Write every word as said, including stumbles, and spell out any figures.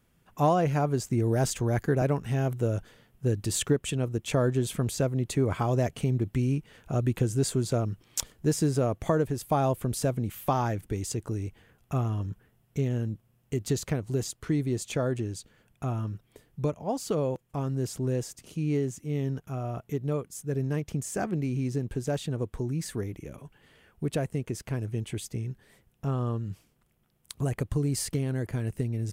All I have is the arrest record. I don't have the the description of the charges from seventy-two or how that came to be, uh, because this was um, this is a part of his file from seventy-five, basically, um, and it just kind of lists previous charges. Um, but also on this list, he is in. Uh, it notes that in nineteen seventy he's in possession of a police radio, which I think is kind of interesting, um, like a police scanner kind of thing in his